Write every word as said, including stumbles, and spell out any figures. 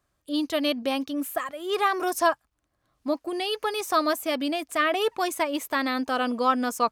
Internet banking साह्रै राम्रो छ। म कुनै पनि समस्याबिनै चाँडै पैसा स्थानान्तरण गर्न सक्छु।